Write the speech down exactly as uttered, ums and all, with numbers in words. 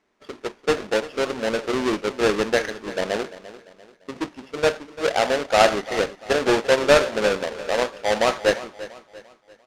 প্রত্যেক বছর মনে করি এই বছর এজেন্ডা একটা কিছু জানাবো, কিন্তু কিছু না কিছু এমন কাজ এসে যাচ্ছে গৌতমদার মনের মানুষ আমার ছ মাস ব্যাপী